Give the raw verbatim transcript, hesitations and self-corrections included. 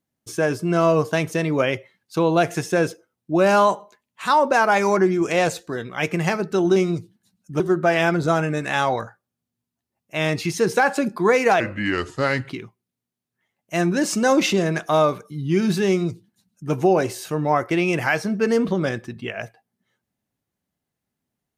says, no, thanks anyway. So Alexa says, well, how about I order you aspirin? I can have it delivered by Amazon in an hour. And she says, that's a great idea. Thank you. And this notion of using the voice for marketing, it hasn't been implemented yet.